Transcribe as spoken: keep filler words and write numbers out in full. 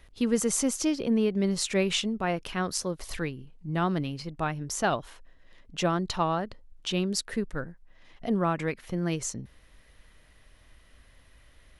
He was assisted in the administration by a council of three, nominated by himself: John Todd, James Cooper, and Roderick Finlayson.